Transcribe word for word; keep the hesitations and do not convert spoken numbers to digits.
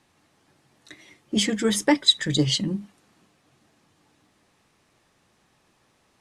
He should respect tradition.